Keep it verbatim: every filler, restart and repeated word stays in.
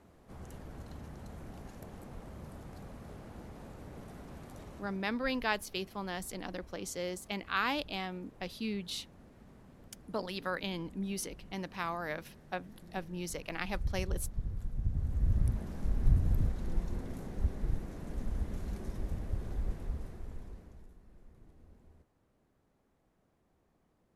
Remembering God's faithfulness in other places. And I am a huge believer in music and the power of, of, of music. And I have playlists.